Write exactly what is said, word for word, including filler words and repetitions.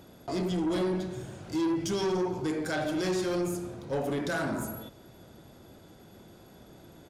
If you went into the calculations of returns,